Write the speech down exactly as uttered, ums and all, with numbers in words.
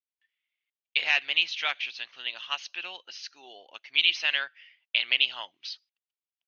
It had many structures including a hospital, a school, a community center, and many homes.